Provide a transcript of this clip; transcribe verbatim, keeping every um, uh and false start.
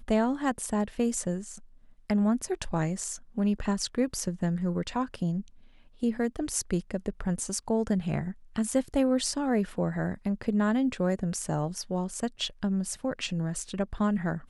They all had sad faces, and once or twice, when he passed groups of them who were talking, he heard them speak of the Princess Goldenhair, as if they were sorry for her and could not enjoy themselves while such a misfortune rested upon her.